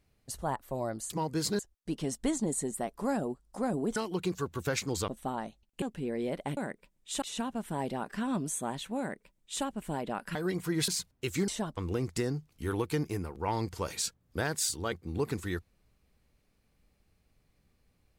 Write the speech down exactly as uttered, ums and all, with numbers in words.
Platforms. Small business? Because businesses that grow, grow with... Not looking for professionals. Shopify. Go period at work. Shopify.com slash work. Shopify dot com. Hiring for your... If you're shop on LinkedIn, you're looking in the wrong place. That's like looking for your...